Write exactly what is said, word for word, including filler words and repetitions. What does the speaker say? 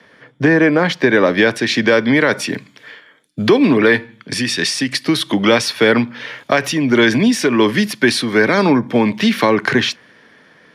de renaștere la viață și de admirație. Domnule, zise Sixtus cu glas ferm, ați îndrăzni să loviți pe suveranul pontif al creștinilor.